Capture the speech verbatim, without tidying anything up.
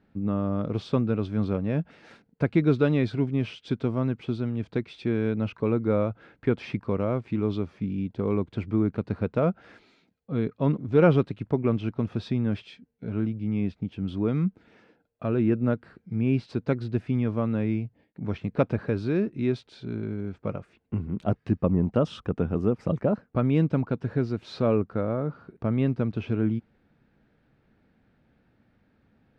na rozsądne rozwiązanie. Takiego zdania jest również cytowany przeze mnie w tekście nasz kolega Piotr Sikora, filozof i teolog, też były katecheta. On wyraża taki pogląd, że konfesyjność religii nie jest niczym złym, ale jednak miejsce tak zdefiniowanej właśnie katechezy jest w parafii. A ty pamiętasz katechezę w Salkach? Pamiętam katechezę w Salkach, pamiętam też religię.